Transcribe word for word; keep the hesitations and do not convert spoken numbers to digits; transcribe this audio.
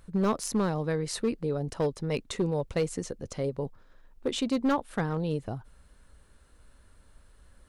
would not smile very sweetly when told to make two more places at the table, but she did not frown either.